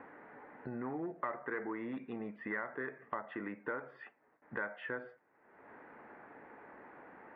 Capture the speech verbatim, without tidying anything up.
Nu ar trebui inițiate facilități de acest